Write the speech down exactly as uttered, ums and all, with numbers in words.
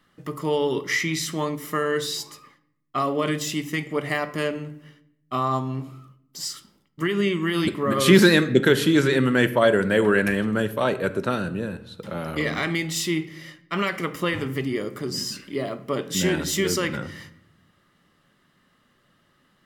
Typical, she swung first. Uh, what did she think would happen? Um, really, really gross. She's an, because she is an M M A fighter, and they were in an M M A fight at the time. Yes. Um, yeah, I mean, she. I'm not gonna play the video because yeah, but she nah, she was like. No.